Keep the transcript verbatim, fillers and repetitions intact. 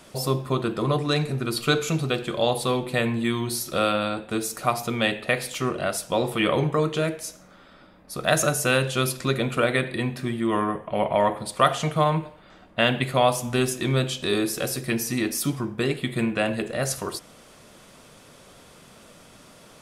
Also put a donut link in the description so that you also can use uh, this custom-made texture as well for your own projects. So as I said, just click and drag it into your our, our construction comp, and because this image is, as you can see, it's super big, you can then hit S for